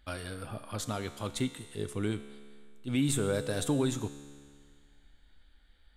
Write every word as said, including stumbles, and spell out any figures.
og jeg har snakket praktikforløb, det viser jo, at der er stor risiko